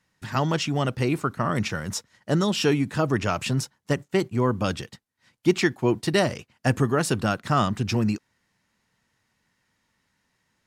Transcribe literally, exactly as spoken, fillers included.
how much you want to pay for car insurance, and they'll show you coverage options that fit your budget. Get your quote today at Progressive dot com to join the